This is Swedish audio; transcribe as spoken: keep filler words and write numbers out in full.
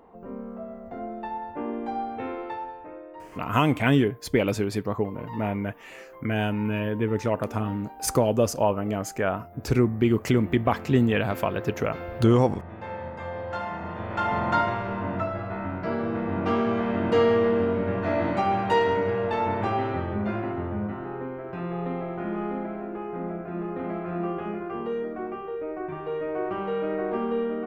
Han kan ju spela sig ur situationer, men, men det är väl klart att han skadas av en ganska trubbig och klumpig backlinje i det här fallet, det tror jag. Du har...